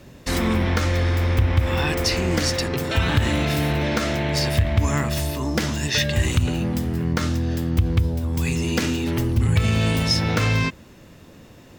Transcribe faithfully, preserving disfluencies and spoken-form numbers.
Parties to life as if it were a foolish game. The way the evening breeze